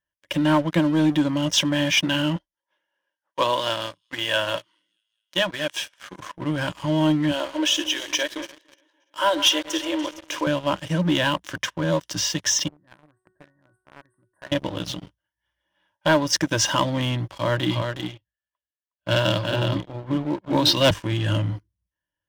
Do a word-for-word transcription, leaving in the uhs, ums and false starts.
Okay, now we're gonna really do the Monster Mash now. Well, uh, we, uh, yeah, we have, what do we have, how long, uh, how much did you inject him? I injected him with twelve, he'll be out for twelve to sixteen hours, depending on his body's metabolism. Alright, let's get this Halloween party, party, uh, um, what, what was left? We, um,